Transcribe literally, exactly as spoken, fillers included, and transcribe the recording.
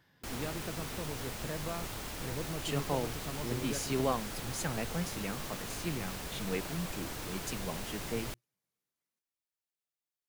之后，文帝希望从向来关系良好的西凉升为公主为晋王之妃。